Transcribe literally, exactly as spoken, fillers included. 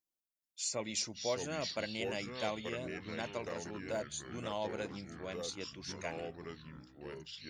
Se li suposa aprenent a Itàlia donat els resultats d'una obra d'influència toscana.